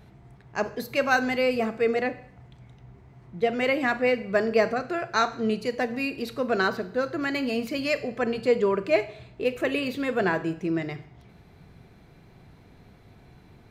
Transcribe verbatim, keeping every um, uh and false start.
अब उसके बाद मेरे यहाँ पे मेरा जब मेरे यहाँ पे बन गया था, तो आप नीचे तक भी इसको बना सकते हो। तो मैंने यहीं से ये ऊपर नीचे जोड़ के एक फली इसमें बना दी थी मैंने।